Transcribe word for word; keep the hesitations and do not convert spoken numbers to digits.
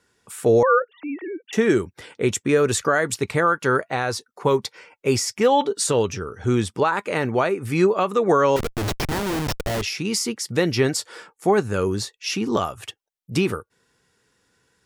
For season two, H B O describes the character as, quote, a skilled soldier whose black and white view of the world is challenged as she seeks vengeance for those she loved. Deaver.